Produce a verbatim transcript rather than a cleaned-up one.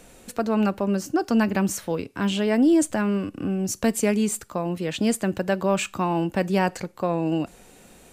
Wpadłam na pomysł, no to nagram swój, a że ja nie jestem specjalistką, wiesz, nie jestem pedagogzką, pediatrką,